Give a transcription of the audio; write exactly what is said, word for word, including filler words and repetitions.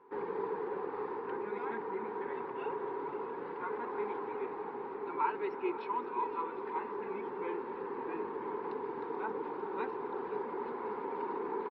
Normalerweise geht es schon auch, aber du kannst ja nicht, weil, weil was? Was?